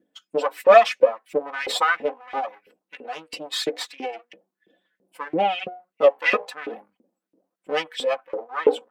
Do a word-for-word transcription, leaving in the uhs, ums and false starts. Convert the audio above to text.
was a flashback from when I saw him live in nineteen sixty-eight. For me, at that time, Frank Zappa was